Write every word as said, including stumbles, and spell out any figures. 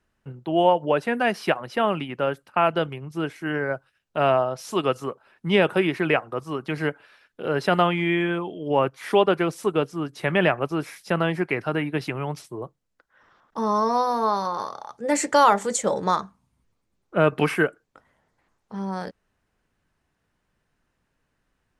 很多。我现在想象里的它的名字是呃四个字，你也可以是两个字，就是呃相当于我说的这个四个字前面两个字相当于是给它的一个形容词。哦，那是高尔夫球吗？呃，不是。啊、